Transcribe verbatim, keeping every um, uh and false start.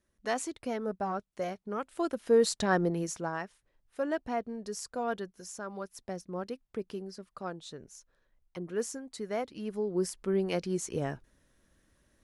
Thus it came about that, not for the first time in his life, Philip Haddon discarded the somewhat spasmodic prickings of conscience, and listened to that evil whispering at his ear.